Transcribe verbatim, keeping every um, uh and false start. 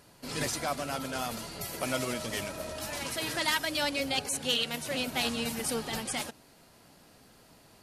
Pinagsikapan namin na panalunin itong game na ito. So yung kalaban nyo on your next game, I'm sure hintayin nyo yung resulta ng second.